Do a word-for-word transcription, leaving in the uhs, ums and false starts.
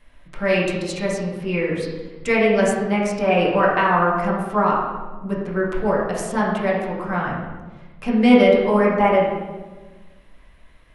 prey to distressing fears, dreading lest the next day or hour come fraught with the report of some dreadful crime, committed or abetted